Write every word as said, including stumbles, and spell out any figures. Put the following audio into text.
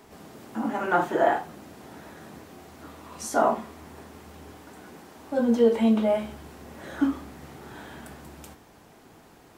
I don't have enough for that. So, living through the pain today.